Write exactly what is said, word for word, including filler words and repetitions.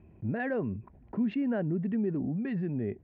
Madam, ఖుషి నా నుదుటి మీద ఉమ్మేసింది.